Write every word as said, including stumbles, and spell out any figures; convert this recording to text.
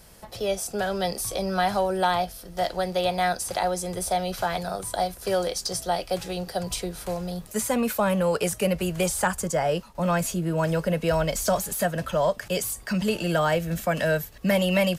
happiest moments in my whole life, that when they announced that I was in the semi-finals, I feel it's just like a dream come true for me. The semi-final is going to be this Saturday on I T V one. You're going to be on. It starts at seven o'clock. It's completely live in front of many, many